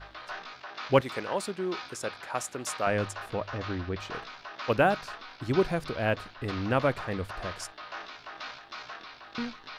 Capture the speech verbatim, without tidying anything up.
What you can also do is set custom styles for every widget. For that, you would have to add another kind of text.